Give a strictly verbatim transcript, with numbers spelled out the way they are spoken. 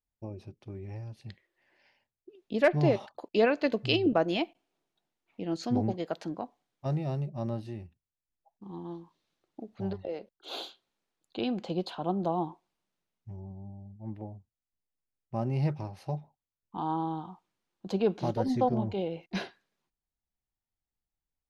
어, 이제 또 일해야지. 일할 때, 어, 일할 때도 게임 음, 많이 해? 이런 몸, 스무고개 같은 거? 아니, 아니, 안 하지. 아, 어, 어, 근데 게임 되게 잘한다. 어, 뭐, 많이 해봐서? 아, 되게 아, 나 지금, 무덤덤하게.